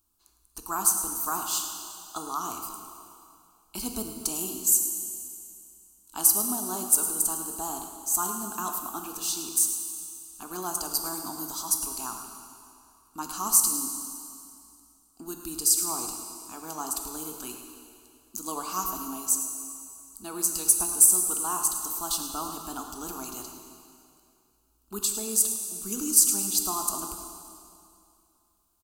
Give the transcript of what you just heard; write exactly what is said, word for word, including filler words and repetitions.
The grass had been fresh, alive. It had been days. I swung my legs over the side of the bed, sliding them out from under the sheets. I realized I was wearing only the hospital gown. My costume would be destroyed, I realized belatedly. The lower half, anyways. No reason to expect the silk would last if the flesh and bone had been obliterated. Which raised really strange thoughts on the